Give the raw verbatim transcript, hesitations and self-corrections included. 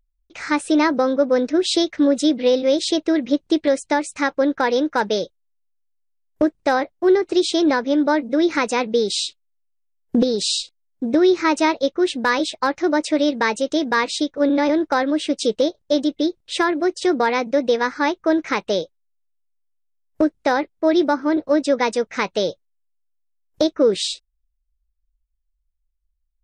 Hasina Bangabandhu Sheikh Mujib railway সেতুর ভিত্তিপ্রস্তর স্থাপন করেন কবে? উত্তর উনত্রিশে নভেম্বর দুই হাজার বিশ। বিশ দুই হাজার একুশ বাইশ অর্থবছরের বাজেটে বার্ষিক উন্নয়ন কর্মসূচিতে এডিপি সর্বোচ্চ বরাদ্দ দেওয়া হয় কোন খাতে? উত্তর পরিবহন ও যোগাযোগ খাতে। একুশ